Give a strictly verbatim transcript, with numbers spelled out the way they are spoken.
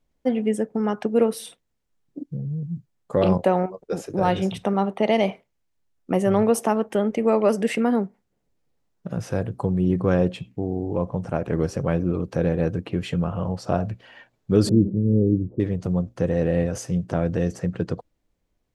na divisa com Mato Grosso. Hum, Qual é o Então, nome da lá a cidade assim? gente tomava tereré. Mas eu não Hum. gostava tanto igual eu gosto do chimarrão. Ah, sério, comigo é tipo ao contrário. Eu gostei mais do tereré do que o chimarrão, sabe? Meus Uhum. vizinhos eles vivem tomando tereré assim e tal, e daí sempre eu tô